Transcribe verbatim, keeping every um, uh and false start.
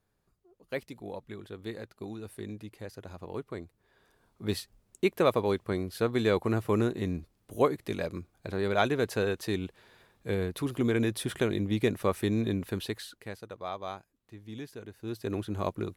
rigtig gode oplevelser ved at gå ud og finde de kasser, der har favoritpoint. Hvis ikke der var favoritpoint, så ville jeg jo kun have fundet en brøkdel af dem. Altså, jeg ville aldrig være taget til øh, tusind kilometer ned i Tyskland en weekend for at finde en fem seks kasser, der bare var det vildeste og det fedeste, jeg nogensinde har oplevet.